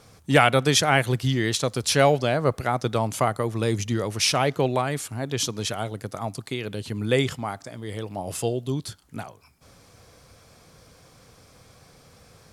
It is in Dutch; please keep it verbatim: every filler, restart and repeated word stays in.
Ja, dat is eigenlijk hier is dat hetzelfde. Hè? We praten dan vaak over levensduur, over cycle life. Hè? Dus dat is eigenlijk het aantal keren dat je hem leeg maakt en weer helemaal vol doet. Nou,